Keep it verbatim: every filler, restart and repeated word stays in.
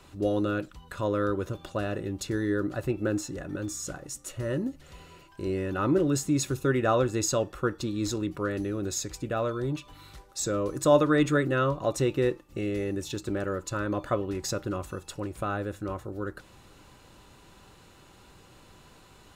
walnut color with a plaid interior. I think men's, yeah, men's size ten. And I'm going to list these for thirty dollars. They sell pretty easily brand new in the sixty dollar range. So it's all the rage right now. I'll take it, and it's just a matter of time. I'll probably accept an offer of twenty-five if an offer were to come.